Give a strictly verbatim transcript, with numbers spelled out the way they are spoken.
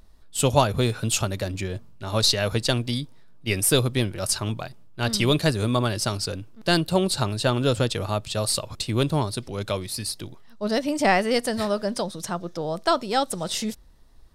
说话也会很喘的感觉，然后血压会降低，脸色会变得比较苍白，那体温开始会慢慢的上升、嗯、但通常像热衰竭的话比较少，体温通常是不会高于四十度。我觉得听起来这些症状都跟中暑差不多，到底要怎么区分？